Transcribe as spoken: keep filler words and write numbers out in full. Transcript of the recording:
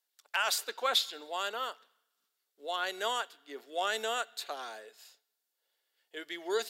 ask the question, why not? Why not give? Why not tithe? It would be worth